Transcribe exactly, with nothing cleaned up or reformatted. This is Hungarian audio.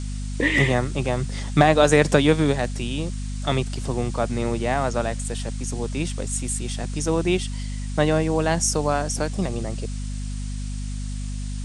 Igen, igen. Meg azért a jövő heti, amit ki fogunk adni, ugye, az Alexes epizód is, vagy Sissy-s epizód is nagyon jó lesz, szóval, szóval tényleg mindenképp